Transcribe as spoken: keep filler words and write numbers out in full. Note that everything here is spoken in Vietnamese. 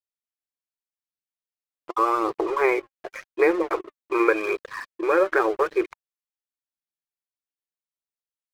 Ờ, cũng hay. Nếu mà mình mới bắt đầu á thì